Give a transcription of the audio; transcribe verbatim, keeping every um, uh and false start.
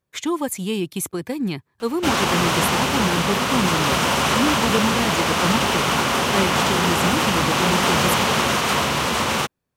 Якщо у вас є якісь питання, ви можете надіслати нам повідомлення. Ми будемо раді допомогти. А якщо не зможемо допомогти,